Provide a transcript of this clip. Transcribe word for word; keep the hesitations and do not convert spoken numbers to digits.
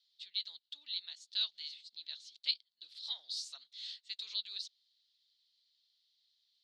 dans tous les masters des universités de France. C'est aujourd'hui aussi